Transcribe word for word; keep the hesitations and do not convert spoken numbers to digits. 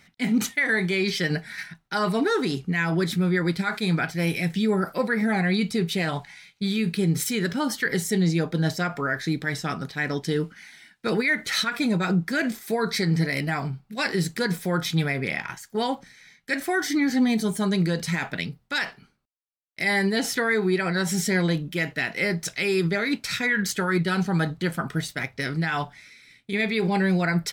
interrogation of a movie. Now, which movie are we talking about today? If you are over here on our YouTube channel, you can see the poster as soon as you open this up, or actually you probably saw it in the title too. But we are talking about Good Fortune today. Now, what is good fortune, you maybe ask? Well, good fortune usually means when something good's happening. But in this story, we don't necessarily get that. It's a very tired story done from a different perspective. Now, you may be wondering what I'm